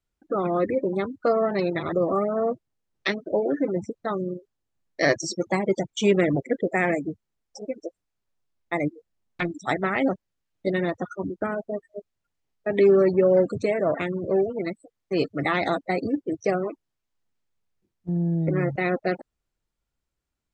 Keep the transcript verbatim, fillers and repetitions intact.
Rồi biết được nhóm cơ này nọ đồ, ăn uống thì mình sẽ cần ờ, người ta đi tập gym này, mục đích người ta là gì? Mục đích người ta là gì? Ăn thoải mái thôi, cho nên là ta không có, có, có, có đưa vô cái chế độ ăn uống thì nó khắc nghiệt mà đai ở đai ít gì hết trơn á. cho nên là Ừm. tao tao